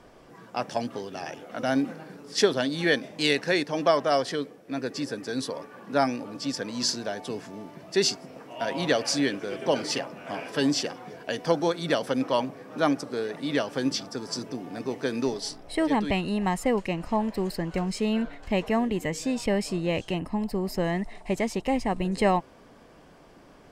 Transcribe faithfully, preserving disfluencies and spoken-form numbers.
啊同步来啊，咱秀传医院也可以通报到秀那个基层诊所，让我们基层的医师来做服务，这是呃医疗资源的共享啊分享。 哎，透过医疗分工，让这个医疗分级这个制度能够更落实。秀传病院嘛设有健康咨询中心，提供二十四小时的健康咨询，或者是介绍民众